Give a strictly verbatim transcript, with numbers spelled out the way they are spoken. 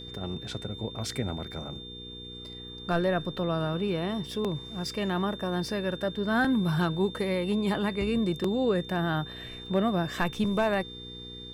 Tan esaterako azken hamarkadan. Galdera potoloa da hori, eh? Zu, azken hamarkadan ze gertatu dan, ba, guk egin alak egin ditugu, eta, bueno, ba, jakin badak